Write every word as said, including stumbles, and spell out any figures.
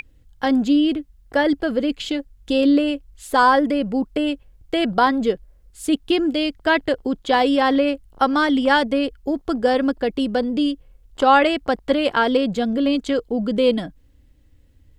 अंजीर, कल्पवृक्ष, केले, साल दे बूह्टे ते बंझ, सिक्किम दे घट्ट उच्चाई आह्‌ले हमालिया दे उप गर्मकटिबंधी चौड़े पत्तरे आह्‌ले जंगलें च उगदे न।